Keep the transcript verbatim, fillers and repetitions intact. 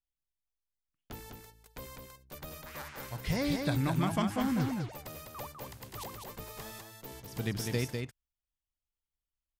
Okay, okay dann nochmal von vorne. Das mit dem State